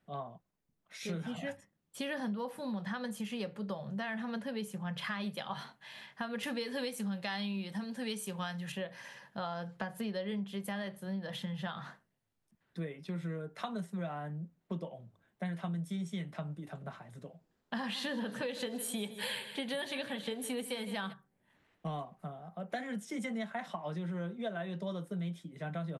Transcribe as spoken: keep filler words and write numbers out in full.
嗯，对，是的，其实其实很多父母他们其实也不懂，但是他们特别喜欢插一脚，他们特别特别喜欢干预，他们特别喜欢就是，呃，把自己的认知加在子女的身上。对，就是他们虽然不懂，但是他们坚信他们比他们的孩子懂。啊，是的，特别神奇，这真的是一个很神奇的现象。啊啊啊！但是这些年还好，就是越来越多的自媒体，像张雪